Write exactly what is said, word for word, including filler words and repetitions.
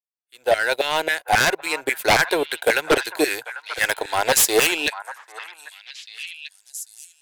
இந்த அழகான ஏர்பிஎன்பி பிளாட்டை விட்டு கிளம்புறதுக்கு எனக்கு மனசே இல்லை.